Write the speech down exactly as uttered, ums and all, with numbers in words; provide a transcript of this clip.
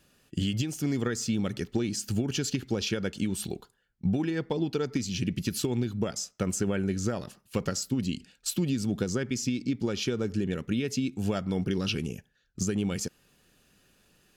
Единственный в России маркетплейс творческих площадок и услуг. Более полутора тысяч репетиционных баз, танцевальных залов, фотостудий, студий звукозаписи и площадок для мероприятий в одном приложении. Занимайся